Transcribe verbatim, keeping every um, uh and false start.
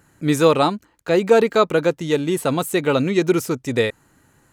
ಮಿಜೋರಾಂ ಕೈಗಾರಿಕಾ ಪ್ರಗತಿಯಲ್ಲಿ ಸಮಸ್ಯೆಗಳನ್ನು ಎದುರಿಸುತ್ತಿದೆ.